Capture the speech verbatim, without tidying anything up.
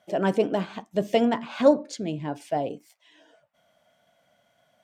And I think the, the thing that helped me have faith